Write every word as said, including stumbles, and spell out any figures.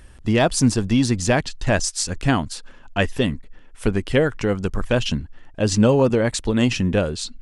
The absence of these exact tests accounts, I think, for the character of the profession, as no other explanation does.